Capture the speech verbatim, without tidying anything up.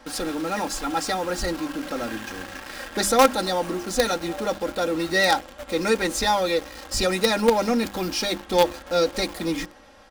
come la nostra, ma siamo presenti in tutta la regione. Questa volta andiamo a Bruxelles addirittura a portare un'idea che noi pensiamo che sia un'idea nuova, non nel concetto eh, tecnico